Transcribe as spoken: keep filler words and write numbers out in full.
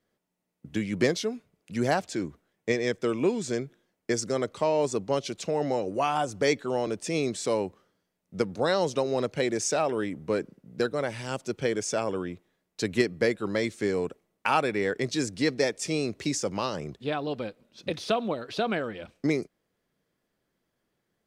Do you bench them? You have to. And if they're losing, it's going to cause a bunch of turmoil. Why is Baker on the team? So the Browns don't want to pay this salary, but they're going to have to pay the salary to get Baker Mayfield out of there and just give that team peace of mind. Yeah, a little bit. It's somewhere, some area. I mean,